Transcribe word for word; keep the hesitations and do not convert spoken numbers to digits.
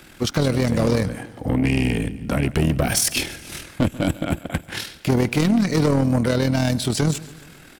Euskal Herrian gaude. On est dans les Pays Basques. Quebecen edo Montrealen hain zuzen